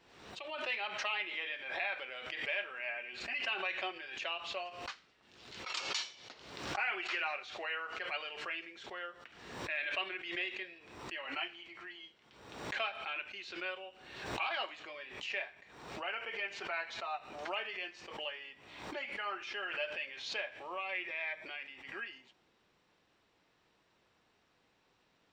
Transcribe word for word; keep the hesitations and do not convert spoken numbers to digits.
So one thing I'm trying to get into the habit of, get better at, is anytime I come to the chop saw, I always get out a square, get my little framing square, and if I'm going to be making, you know, a ninety degree cut on a piece of metal, I always go in and check right up against the backstop, right against the blade, make darn sure that thing is set right at ninety degrees.